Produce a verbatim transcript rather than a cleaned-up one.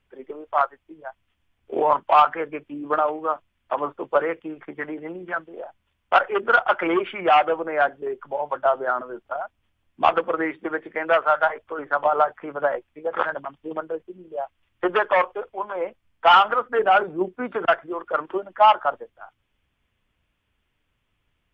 ਤਰੀਕੇ ਵੀ ਪਾ ਦਿੱਤੀ ਆ, ਉਹ ਹੁਣ ਪਾ ਕੇ ਅੱਗੇ ਕੀ ਬਣਾਊਗਾ ਅਮਲ ਤੋਂ ਪਰੇ ਕੀ ਖਿਚੜੀ ਨਹੀਂ ਜਾਂਦੇ ਆ। ਪਰ ਇੱਧਰ ਅਖਿਲੇਸ਼ ਯਾਦਵ ਨੇ ਅੱਜ ਇੱਕ ਬਹੁਤ ਵੱਡਾ ਬਿਆਨ ਦਿੱਤਾ। ਮੱਧ ਪ੍ਰਦੇਸ਼ ਦੇ ਵਿੱਚ ਕਹਿੰਦਾ ਸਾਡਾ ਇੱਕੋ ਹੀ ਸਵਾ ਲੱਖ ਹੀ ਵਿਧਾਇਕ ਸੀਗਾ ਤੇ ਇਹਨਾਂ ਨੇ ਮੰਤਰੀ ਮੰਡਲ ਚ ਨਹੀਂ ਲਿਆ। ਸਿੱਧੇ ਤੌਰ ਤੇ ਉਹਨੇ ਕਾਂਗਰਸ ਦੇ ਨਾਲ ਯੂਪੀ ਚ ਗੱਠਜੋੜ ਕਰਨ ਤੋਂ ਇਨਕਾਰ ਕਰ ਦਿੱਤਾ।